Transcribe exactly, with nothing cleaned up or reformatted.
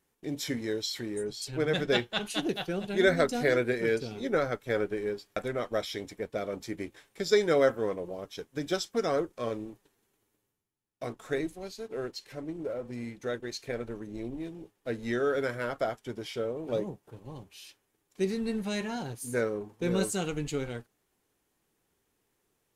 in two years, three years, whenever they, I'm sure they filmed. You know how Canada is. You know how Canada is. They're not rushing to get that on T V because they know everyone will watch it. They just put out on, on Crave, was it, or it's coming uh, the Drag Race Canada reunion a year and a half after the show. Like, oh gosh, they didn't invite us. No, they no. must not have enjoyed our